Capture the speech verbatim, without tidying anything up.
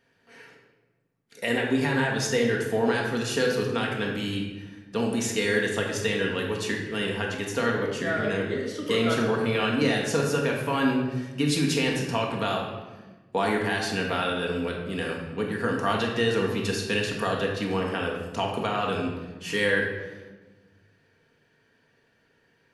And we kind of have a standard format for the show, so it's not going to be, don't be scared. It's like a standard, like, what's your, like, how'd you get started? What's your, yeah, you know, yeah, games you're working on? Yeah, so it's like a fun, gives you a chance to talk about why you're passionate about it and what, you know, what your current project is, or if you just finished a project you want to kind of talk about and share.